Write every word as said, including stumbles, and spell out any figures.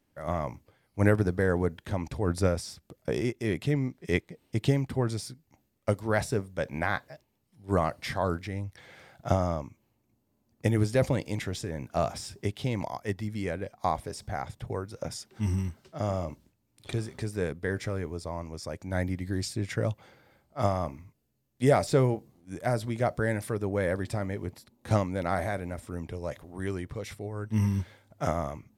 um, whenever the bear would come towards us, it, it came it it came towards us aggressive, but not charging. Um, and it was definitely interested in us. It came, it deviated off its path towards us. Mm-hmm. Um, cause, cause the bear trail it was on was like ninety degrees to the trail. Um, yeah. So as we got Brandon further away, every time it would come, then I had enough room to like really push forward. Mm-hmm. Um,